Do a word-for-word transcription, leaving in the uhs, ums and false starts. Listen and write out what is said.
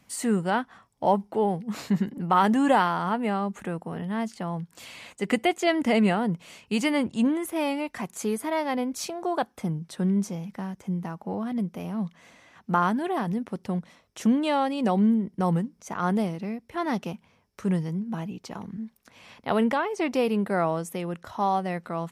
수가 없고 마누라 하며 부르고는 하죠. 그때쯤 되면 이제는 인생을 같이 살아가는 친구 같은 존재가 된다고 하는데요. 마누라는 보통 중년이 넘, 넘은 아내를 편하게 부르는 말이죠. Now, when guys are dating girls, they would call their girlfriend